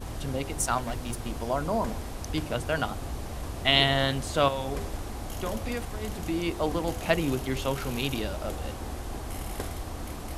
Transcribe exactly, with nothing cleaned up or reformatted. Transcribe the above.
to make it sound like these people are normal, because they're not. And so don't be afraid to be a little petty with your social media of it.